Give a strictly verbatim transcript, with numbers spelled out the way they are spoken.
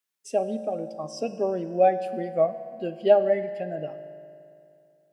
Desservie par le train Sudbury White River de Via Rail Canada.